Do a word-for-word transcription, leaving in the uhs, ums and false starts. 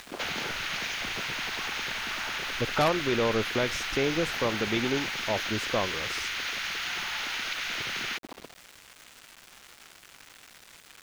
The count below reflects changes from the beginning of this Congress.